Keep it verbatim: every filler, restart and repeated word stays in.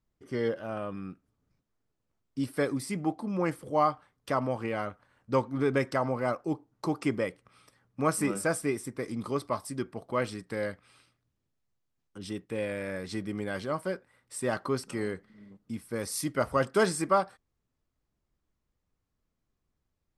que euh, il fait aussi beaucoup moins froid qu'à Montréal. Donc, ben, qu'à Montréal, au, qu'au Québec. Moi, c'est, Ouais. ça, c'est- c'était une grosse partie de pourquoi j'étais, j'étais, j'ai déménagé, en fait. C'est à cause Ah, que il fait super froid. Toi, je sais pas,